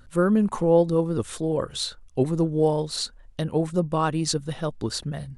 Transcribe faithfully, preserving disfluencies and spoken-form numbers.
Vermin crawled over the floors, over the walls, and over the bodies of the helpless men.